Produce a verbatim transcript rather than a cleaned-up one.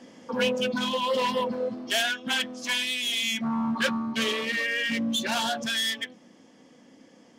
Original guarantee, the big shot.